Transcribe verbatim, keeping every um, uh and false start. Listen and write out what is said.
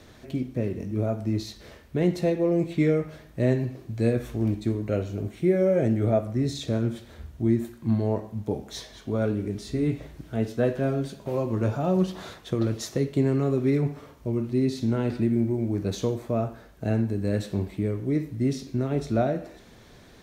keep paid. You have this main table in here and the furniture that's on here, and you have these shelves with more books as well. You can see nice details all over the house. So let's take in another view over this nice living room with a sofa and the desk on here with this nice light.